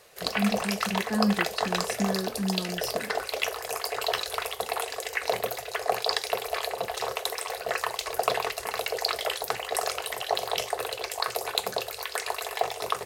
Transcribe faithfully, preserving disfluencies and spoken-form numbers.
indicating the boundary between snow and non-snow.